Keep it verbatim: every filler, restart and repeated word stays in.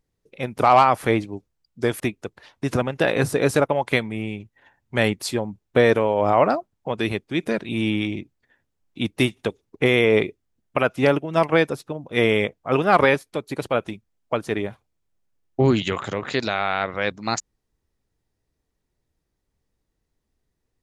entraba a Facebook de TikTok. Literalmente ese, ese era como que mi, mi adicción. Pero ahora, como te dije, Twitter y, y TikTok. Eh, ¿para ti alguna red, así como, eh, alguna red tóxicas para ti? ¿Cuál sería? Uy, yo creo que la red más